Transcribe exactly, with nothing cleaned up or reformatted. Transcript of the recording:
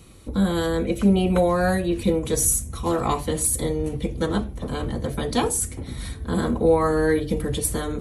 Um, if you need more, you can just call our office and pick them up um, at the front desk, um, or you can purchase them